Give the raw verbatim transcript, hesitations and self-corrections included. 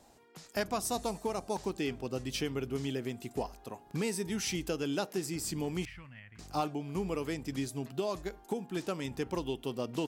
È passato ancora poco tempo da dicembre duemilaventiquattro, mese di uscita dell'attesissimo Missionary, album numero venti di Snoop Dogg, completamente prodotto da Dr